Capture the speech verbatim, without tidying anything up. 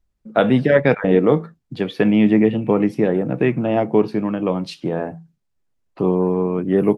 अभी क्या कर रहे हैं ये लोग, जब से न्यू एजुकेशन पॉलिसी आई है ना, तो एक नया कोर्स इन्होंने लॉन्च किया है। तो ये लोग